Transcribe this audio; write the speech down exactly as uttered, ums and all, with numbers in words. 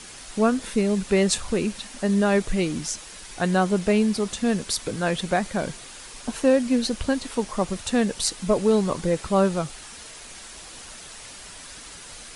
One field bears wheat and no peas, another beans or turnips but no tobacco. A third gives a plentiful crop of turnips but will not bear clover.